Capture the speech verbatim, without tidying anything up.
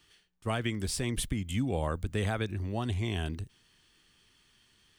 driving the same speed you are, but they have it in one hand.